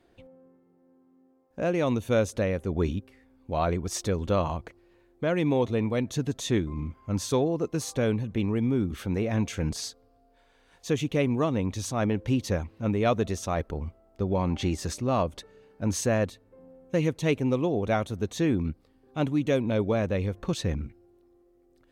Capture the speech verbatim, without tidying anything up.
Early on the first day of the week, while it was still dark, Mary Magdalene went to the tomb and saw that the stone had been removed from the entrance. So she came running to Simon Peter and the other disciple, the one Jesus loved, and said, "They have taken the Lord out of the tomb, and we don't know where they have put him."